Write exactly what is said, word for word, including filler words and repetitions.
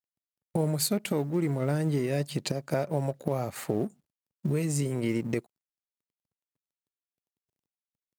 Omusota oguli mu langi eya kitaka omukwafu gwezingiridde